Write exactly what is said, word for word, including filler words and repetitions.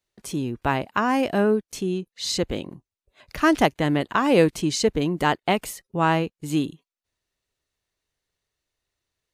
to you by I O T Shipping. Contact them at I O T shipping dot X Y Z.